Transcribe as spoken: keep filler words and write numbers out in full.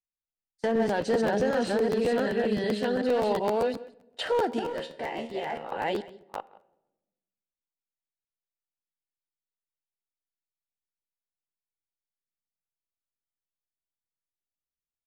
真的，真的，真的是一个人的人生就彻底的改变了。哎，